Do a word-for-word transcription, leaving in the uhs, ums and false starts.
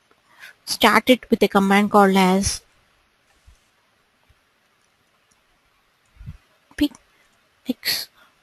start it with a command called as pick x